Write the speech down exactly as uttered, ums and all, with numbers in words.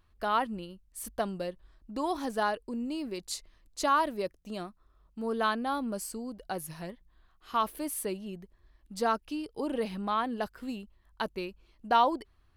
ਸਰਕਾਰ ਨੇ ਸਤੰਬਰ ਦੋ ਹਜ਼ਾਰ ਉੱਨੀ ਵਿੱਚ ਚਾਰ ਵਿਅਕਤੀਆਂ ਮੌਲਾਨਾ ਮਸੂਦ ਅਜ਼ਹਰ, ਹਾਫਿਜ਼ ਸਈਦ, ਜ਼ਾਕਿ ਉਰ ਰਹਿਮਾਨ ਲਖਵੀ ਅਤੇ ਦਾਊਦ